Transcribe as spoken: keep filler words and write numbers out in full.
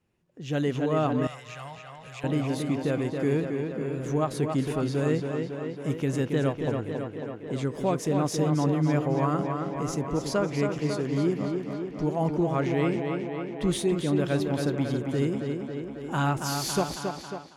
J'allais voir les gens, j'allais discuter avec eux, voir ce qu'ils faisaient et quels étaient leurs problèmes. Et je crois que c'est l'enseignement numéro un, et c'est pour ça que j'ai écrit ce livre, pour encourager tous ceux qui ont des responsabilités à sortir